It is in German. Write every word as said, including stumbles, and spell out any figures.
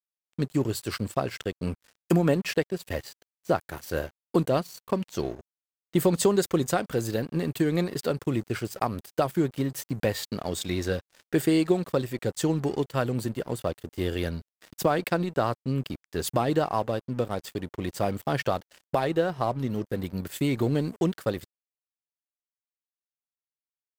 mit juristischen Fallstricken. Im Moment steckt es fest. Sackgasse. Und das kommt so. Die Funktion des Polizeipräsidenten in Thüringen ist ein politisches Amt. Dafür gilt die Bestenauslese. Befähigung, Qualifikation, Beurteilung sind die Auswahlkriterien. Zwei Kandidaten gibt es. Beide arbeiten bereits für die Polizei im Freistaat. Beide haben die notwendigen Befähigungen und Qualifikationen.